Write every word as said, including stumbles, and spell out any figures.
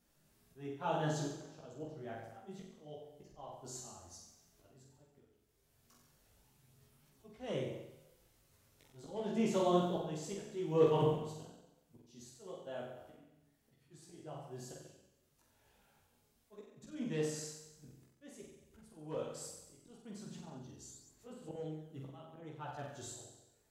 The power density as water reactor. That means you call it half the size. That is quite good. Okay. There's a lot of detail on, on the C F D work on Huntsman, which is still up there, I think, if you see it after this session. Okay, doing this, the basic principle works. It does bring some challenges. First of all, you've got that very high temperature salt.